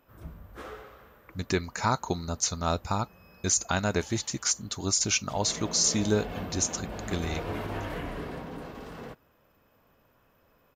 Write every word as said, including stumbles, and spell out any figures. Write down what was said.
Mit dem Kakum-Nationalpark ist einer der wichtigsten touristischen Ausflugsziele im Distrikt gelegen.